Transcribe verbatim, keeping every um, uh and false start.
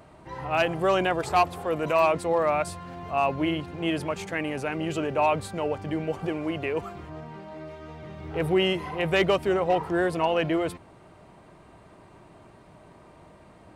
Uh, it really never stops for the dogs or us. Uh, we need as much training as them. Usually the dogs know what to do more than we do. If, we, if they go through their whole careers and all they do is